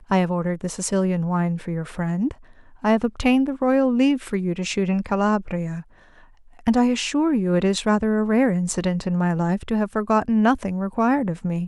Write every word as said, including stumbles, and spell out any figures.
I have ordered the Sicilian wine for your friend. I have obtained the royal leave for you to shoot in Calabria, and I assure you it is rather a rare incident in my life to have forgotten nothing required of me.